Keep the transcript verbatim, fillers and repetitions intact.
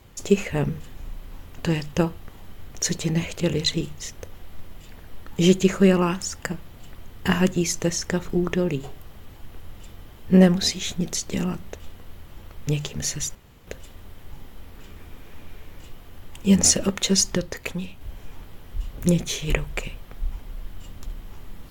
S tichem to je to, co ti nechtěli říct. Že ticho je láska a hadí stezka v údolí. Nemusíš nic dělat, někým se stát. Jen se občas dotkni něčí ruky.